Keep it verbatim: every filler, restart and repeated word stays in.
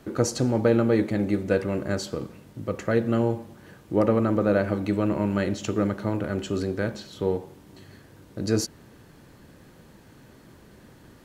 Custom mobile number, you can give that one as well, but right now whatever number that I have given on my Instagram account, I'm choosing that. So just